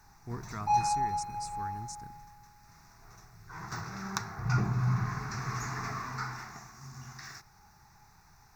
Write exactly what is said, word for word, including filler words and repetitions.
Ort dropped his seriousness for an instant.